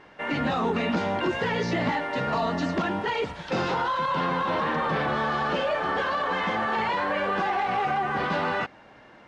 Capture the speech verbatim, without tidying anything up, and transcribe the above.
Knowing who says you have to call just one place. Oh, he's going everywhere.